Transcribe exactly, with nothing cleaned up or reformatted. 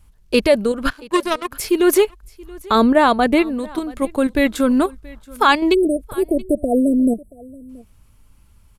এটা দুর্ভাগ্যজনক ছিল যে আমরা আমাদের নতুন প্রকল্পের জন্য ফান্ডিং রক্ষা করতে পারলাম না।